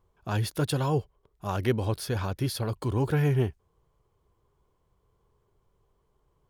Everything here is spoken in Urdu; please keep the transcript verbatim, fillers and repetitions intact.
آہستہ چلاؤ۔ آگے بہت سے ہاتھی سڑک کو روک رہے ہیں۔